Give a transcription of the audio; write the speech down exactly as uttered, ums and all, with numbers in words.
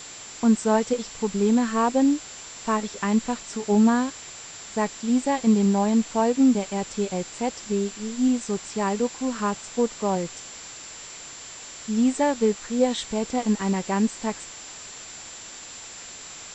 Und sollte ich Probleme haben, fahre ich einfach zu Oma, sagt Lisa in den neuen Folgen der R T L Z W I I-Sozialdoku Harz-Rot-Gold. Lisa will Priya später in einer Ganztags-